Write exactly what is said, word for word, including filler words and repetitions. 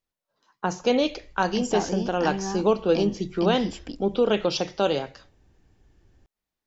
Azkenik, aginte zentralak zigortu egin zituen muturreko sektoreak.